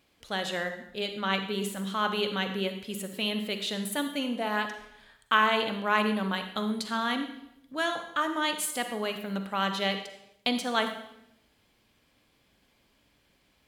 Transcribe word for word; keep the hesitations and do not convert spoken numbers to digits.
pleasure. It might be some hobby. It might be a piece of fan fiction, something that I am writing on my own time. Well, I might step away from the project until I